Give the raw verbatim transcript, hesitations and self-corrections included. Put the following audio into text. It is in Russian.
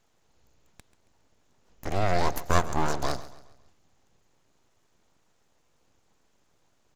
Привет, погода.